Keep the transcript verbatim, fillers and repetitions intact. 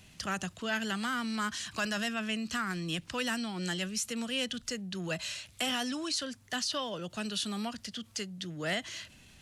trovata a curare la mamma quando aveva vent'anni e poi la nonna, le ha viste morire tutte e due, era lui sol- da solo quando sono morte tutte e due.